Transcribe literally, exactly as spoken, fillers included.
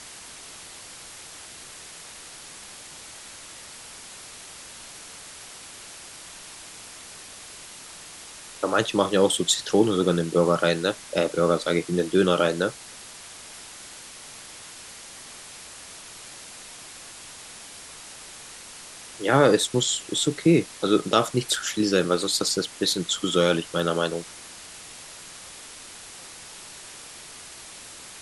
Ja, manche machen ja auch so Zitrone sogar in den Burger rein, ne? Äh, Burger sage ich, in den Döner rein, ne? Ja, es muss, ist okay. Also darf nicht zu viel sein, weil sonst ist das ein bisschen zu säuerlich, meiner Meinung.